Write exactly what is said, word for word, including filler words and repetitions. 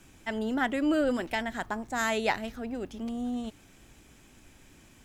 แบบนี้มาด้วยมือเหมือนกันนะคะตั้งใจอยากให้เขาอยู่ที่นี่